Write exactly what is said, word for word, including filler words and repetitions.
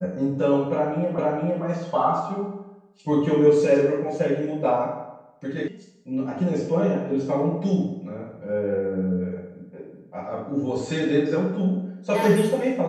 Então, para mim, para mim é mais fácil, porque o meu cérebro consegue mudar. Porque aqui na Espanha, eles falam tu, né? É, a, a, o você deles é o tu. Só que a gente também fala